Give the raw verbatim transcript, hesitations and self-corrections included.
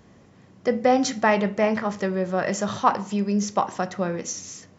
the bench by the bank of the river is a hot viewing spot for tourists